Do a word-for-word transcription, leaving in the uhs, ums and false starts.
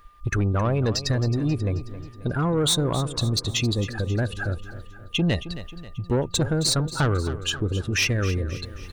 Between nine and ten in the evening, an hour or so after Mister Cheeseeggs had left her, Jeanette brought to her some arrowroot with a little sherry in it,